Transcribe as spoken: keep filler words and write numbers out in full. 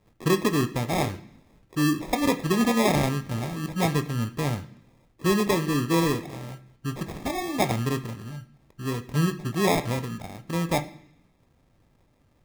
그렇게 돼 있다가 그 삼으로 부정선거가 나오니까 이승만 대통령 때 그러니까 이제 이거를 아, 이렇게 하나인가 만들었거든요. 이게 독립구구화가 돼야 된다. 그러니까